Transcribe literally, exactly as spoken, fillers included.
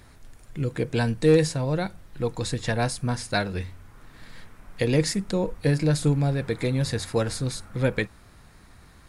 Lo que plantees ahora lo cosecharás más tarde. El éxito es la suma de pequeños esfuerzos repetidos.